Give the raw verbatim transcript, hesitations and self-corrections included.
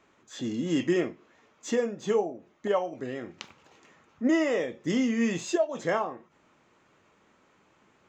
起义兵，千秋标明，灭敌于萧墙。